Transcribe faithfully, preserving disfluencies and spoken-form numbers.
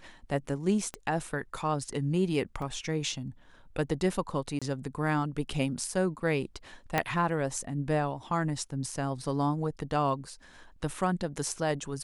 that the least effort caused immediate prostration, but the difficulties of the ground became so great that Hatteras and Bell harnessed themselves along with the dogs. The front of the sledge was